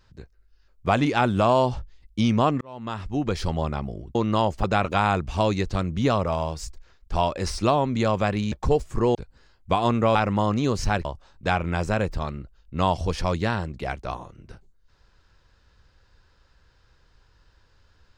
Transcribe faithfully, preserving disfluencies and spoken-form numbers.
ولی الله ایمان را محبوب شما نمود و ناف در قلب‌هایتان بیاراست تا اسلام بیاورید کفر و, و آن را ارمانی و سر در نظرتان ناخوشایند گرداند.